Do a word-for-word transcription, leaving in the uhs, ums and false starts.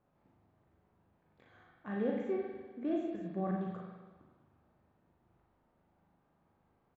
алексин весь сборник